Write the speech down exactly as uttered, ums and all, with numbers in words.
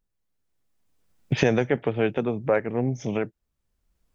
Siento que pues ahorita los backrooms